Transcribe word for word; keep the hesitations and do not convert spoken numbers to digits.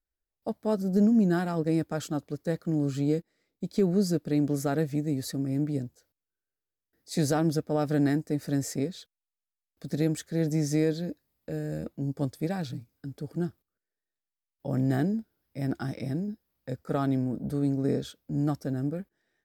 Ou pode denominar alguém apaixonado pela tecnologia e que a usa para embelezar a vida e o seu meio ambiente. Se usarmos a palavra Nantes em francês, poderemos querer dizer uh, um ponto de viragem, un tournant. Ou N A N, N I N, acrónimo do inglês Not a Number,